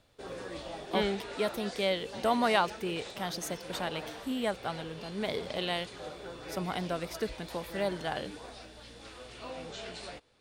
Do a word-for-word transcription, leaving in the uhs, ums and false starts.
Och mm. jag tänker, de har ju alltid kanske sett på kärlek helt annorlunda än mig. Eller som har ändå växt upp med två föräldrar.